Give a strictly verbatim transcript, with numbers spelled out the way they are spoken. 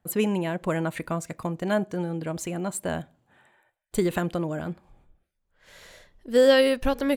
svinningar på den afrikanska kontinenten under de senaste tio femton åren. Vi har ju pratat mycket